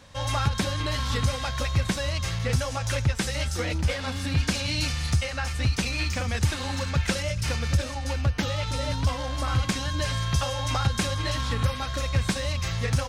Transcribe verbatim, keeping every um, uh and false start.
Oh my goodness, you know my click is sick. You know my click is sick. Greg N I C E, N I C E, coming through with my click, coming through with my click. Oh my goodness, oh my goodness, you know my click is sick. You know